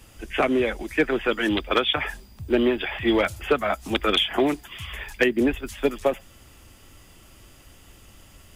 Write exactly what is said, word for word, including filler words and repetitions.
تسعمائة وثلاثة وسبعين مترشح، لم ينجح سوى سبعة مترشحون، أي بنسبة صفر فاصلة